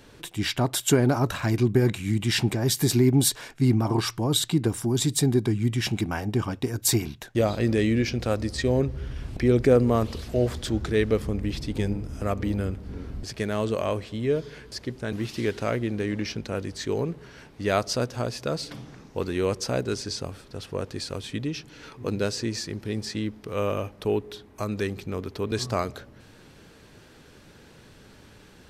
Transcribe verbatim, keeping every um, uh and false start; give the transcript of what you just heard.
Die Stadt zu einer Art Heidelberg jüdischen Geisteslebens, wie Maroš Borski, der Vorsitzende der jüdischen Gemeinde, heute erzählt. Ja, in der jüdischen Tradition pilgert man oft zu Gräbern von wichtigen Rabbinern. Das ist genauso auch hier. Es gibt einen wichtigen Tag in der jüdischen Tradition. Jahrzeit heißt das, oder Jahrzeit, das, ist auf, das Wort ist aus Jüdisch. Und das ist im Prinzip äh, Todandenken oder Todestag.